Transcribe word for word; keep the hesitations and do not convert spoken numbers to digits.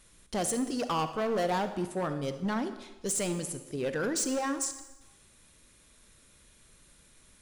Doesn't the opera let out before midnight, the same as the theaters? He asked.